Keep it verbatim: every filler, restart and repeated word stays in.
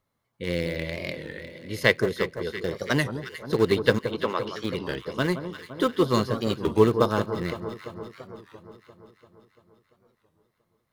えー、リサイクルショップ寄ったりとかね、そこで糸巻き入れたりとかね、ちょっとその先に行くとゴルパがあってね、